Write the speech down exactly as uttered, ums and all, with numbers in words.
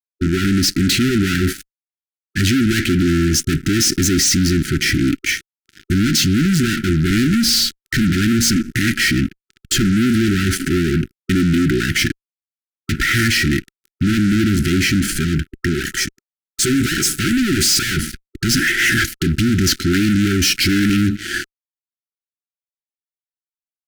awareness into your life as you recognize that this is a season for change. And let's use that awareness combined with some action to move your life forward in a new direction. A passionate, more motivation-filled direction. So you guys, finding yourself doesn't have to be this grandiose journey